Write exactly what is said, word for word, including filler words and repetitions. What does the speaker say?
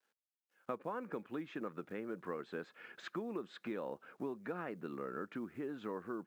Upon completion of the payment process, School of Skill will guide the learner to his or her